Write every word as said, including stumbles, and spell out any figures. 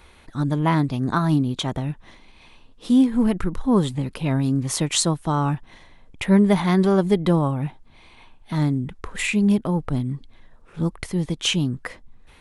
on the landing, eyeing each other. He who had proposed their carrying the search so far turned the handle of the door and, pushing it open, looked through the chink.